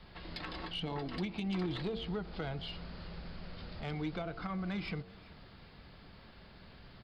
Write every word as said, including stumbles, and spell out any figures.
So we can use this rip fence, and we got a combination